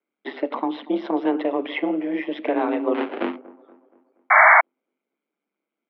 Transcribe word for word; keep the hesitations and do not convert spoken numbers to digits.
s'est transmis sans interruption du jusqu'à la révolte.